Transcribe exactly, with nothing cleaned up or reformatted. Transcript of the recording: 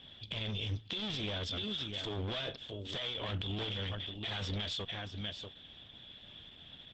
and enthusiasm, enthusiasm for what for they are delivering as a message. As a message.